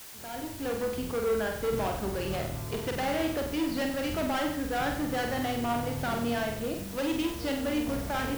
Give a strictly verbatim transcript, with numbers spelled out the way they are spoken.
चालीस लोगों की कोरोना से मौत हो गई है। इससे पहले इकतीस जनवरी को बाईस हजार से ज्यादा नए मामले सामने आए थे। वहीं बीस जनवरी को साढ़े